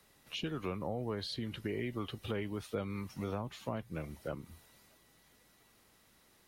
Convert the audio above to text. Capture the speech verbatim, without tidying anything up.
Children always seem to be able to play with them without frightening them.